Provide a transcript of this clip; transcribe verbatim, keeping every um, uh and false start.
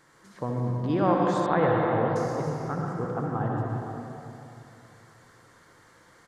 Vom Georg-Speyer-Haus in Frankfurt am Main.